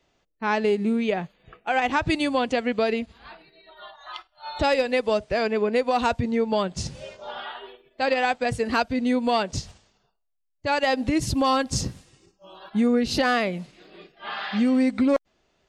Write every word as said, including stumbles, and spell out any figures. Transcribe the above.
Hallelujah. All right. Happy new month, everybody. Tell your neighbor, tell your neighbor, neighbor, happy new month. Tell the other person, happy new month. Tell them this month you will shine. You will glow.